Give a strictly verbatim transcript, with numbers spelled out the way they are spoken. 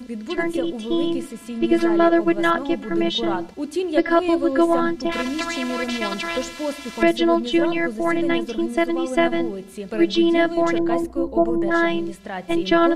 відбудеться у великій сесійній залі обласного будинку рад. Утім, як виявилося, у приміщенні ремонт, тож поспіхом сьогодні зранку засідання зорганізували на вулиці перед будівлею Черкаської облдержадміністрації.